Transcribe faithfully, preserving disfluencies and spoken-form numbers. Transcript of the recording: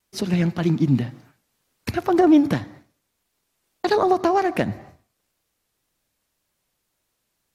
surga yang paling indah. Kenapa nggak minta? Padahal Allah tawarkan.